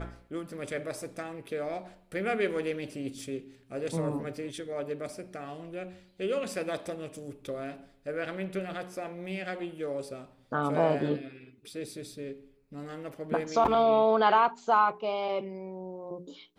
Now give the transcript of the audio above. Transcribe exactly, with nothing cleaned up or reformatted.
l'ultima, cioè Basset Town che ho, prima avevo dei meticci, adesso mm. come ti dicevo ho dei Basset Town e loro si adattano a tutto, eh. È veramente una razza meravigliosa. Ah, cioè, vedi? Sì, sì, sì, non hanno problemi. Ma sono una razza che,